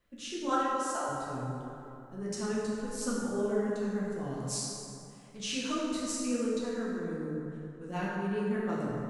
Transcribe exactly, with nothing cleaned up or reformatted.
But she wanted solitude, and the time to put some order into her thoughts, and she hoped to steal into her room without meeting her mother,